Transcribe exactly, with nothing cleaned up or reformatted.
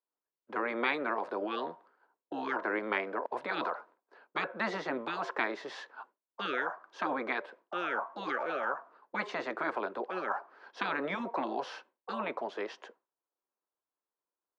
the remainder of the one or the remainder of the other. But this is in both cases R, so we get R or R, which is equivalent to R. So the new clause only consists